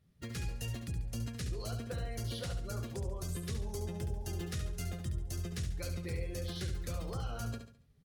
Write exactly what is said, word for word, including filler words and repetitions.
Глотаем жадно воздух, коктейли, шоколад.